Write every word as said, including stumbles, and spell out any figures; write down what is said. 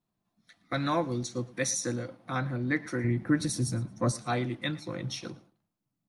Her novels were bestseller and her literary criticism was highly influential.